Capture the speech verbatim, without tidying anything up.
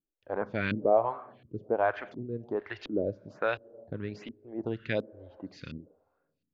Eine Vereinbarung, dass Bereitschaft unentgeltlich zu leisten sei, kann wegen Sittenwidrigkeit nichtig sein.